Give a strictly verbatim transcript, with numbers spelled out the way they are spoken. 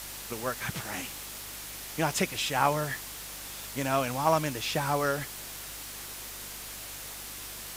the work, I pray. You know, I take a shower, you know, and while I'm in the shower,